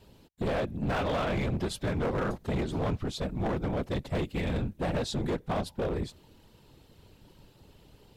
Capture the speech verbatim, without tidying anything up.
Yet not allowing him to spend over, I think it's one percent more than what they take in, that has some good possibilities.